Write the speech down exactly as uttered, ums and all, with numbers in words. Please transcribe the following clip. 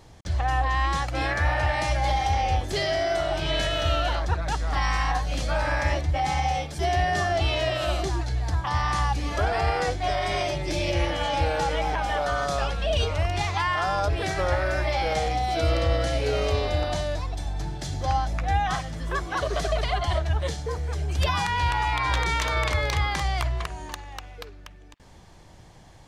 Happy birthday to you. Happy birthday to you. Happy birthday, dear Joey. Happy birthday to you. Yay!